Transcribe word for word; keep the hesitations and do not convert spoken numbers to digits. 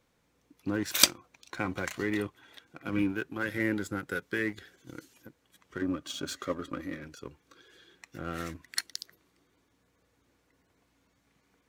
Nice compact radio. I mean, that my hand is not that big. It pretty much just covers my hand. So um,